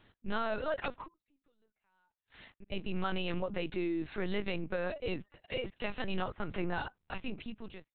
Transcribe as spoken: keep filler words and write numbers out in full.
No, like, of course people look at maybe money and what they do for a living, but it's, it's definitely not something that I think people just